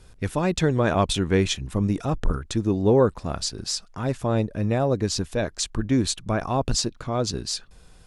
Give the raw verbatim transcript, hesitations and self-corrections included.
If I turn my observation from the upper to the lower classes, I find analogous effects produced by opposite causes.